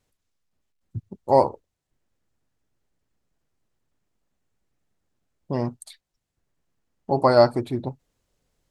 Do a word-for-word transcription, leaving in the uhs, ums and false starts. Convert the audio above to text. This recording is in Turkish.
O, hı, o bayağı kötüydü.